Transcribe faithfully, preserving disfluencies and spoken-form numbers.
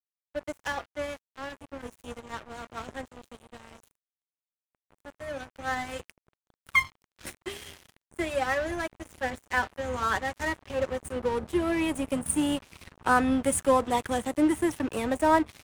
with this outfit. I don't even really see them that well, but I'll eventually show you guys. That's what they look like. So yeah, I really like this first outfit a lot, and I kind of paired it with some gold jewelry, as you can see. Um, this gold necklace, I think this is from Amazon.